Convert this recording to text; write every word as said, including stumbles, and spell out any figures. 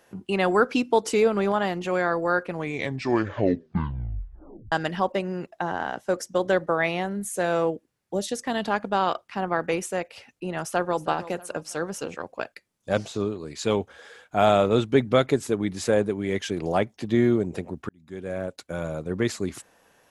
you know, we're people too, and we want to enjoy our work, and we enjoy helping um, and helping uh, folks build their brands. So let's just kind of talk about kind of our basic, you know, several, several buckets several of services real quick. Absolutely. So uh, those big buckets that we decided that we actually like to do and think we're pretty good at, uh, they're basically